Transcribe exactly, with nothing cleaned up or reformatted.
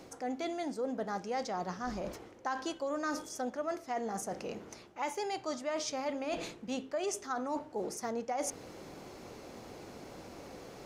Containment zone बना दिया जा रहा है ताकि कोरोना संक्रमण फैल ना सके। ऐसे में कोचबिहार शहर में भी कई स्थानों को सैनिटाइज